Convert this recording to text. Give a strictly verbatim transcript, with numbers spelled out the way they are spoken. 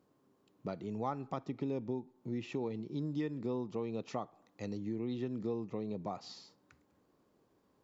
But in one particular book, we show an Indian girl drawing a truck and a Eurasian girl drawing a bus.